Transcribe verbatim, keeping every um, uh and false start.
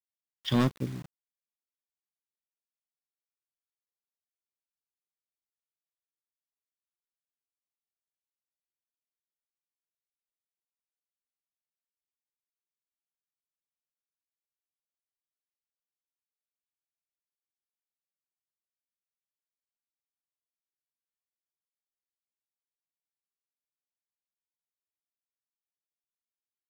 Çanakkale.